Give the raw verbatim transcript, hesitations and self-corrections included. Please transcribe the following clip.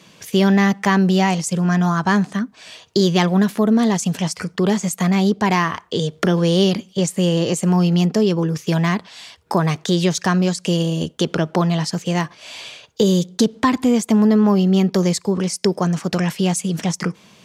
Evoluciona, cambia, el ser humano avanza y de alguna forma las infraestructuras están ahí para eh, proveer ese, ese movimiento y evolucionar con aquellos cambios que, que propone la sociedad. Eh, ¿Qué parte de este mundo en movimiento descubres tú cuando fotografías infraestructuras?